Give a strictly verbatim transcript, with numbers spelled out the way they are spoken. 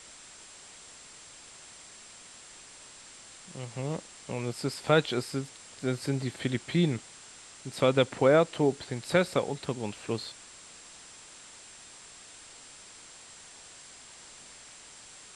Mhm. Und es ist falsch, es ist, es sind die Philippinen. Und zwar der Puerto Princesa Untergrundfluss.